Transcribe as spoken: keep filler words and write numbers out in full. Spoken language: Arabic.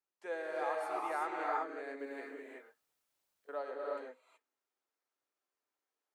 عصير يا عم يا عم من هنا. ايه رايك؟